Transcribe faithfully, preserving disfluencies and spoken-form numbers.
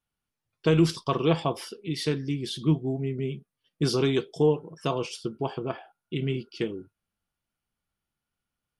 Taluft qerriḥet, isalli yesgugum imi iẓri yeqqur, taɣect tebbuḥbeḥ imi yekkaw.